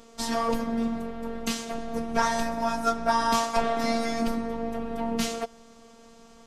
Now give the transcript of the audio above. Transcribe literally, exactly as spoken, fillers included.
showed me the night was about to be.